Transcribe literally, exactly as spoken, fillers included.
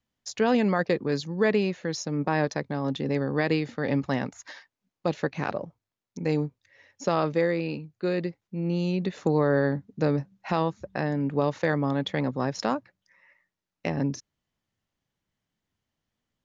Australian market was ready for some biotechnology. They were ready for implants, but for cattle. They saw a very good need for the health and welfare monitoring of livestock. And